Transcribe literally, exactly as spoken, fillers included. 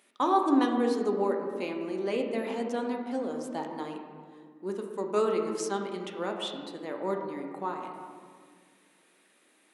All the members of the Wharton family laid their heads on their pillows that night, with a foreboding of some interruption to their ordinary quiet.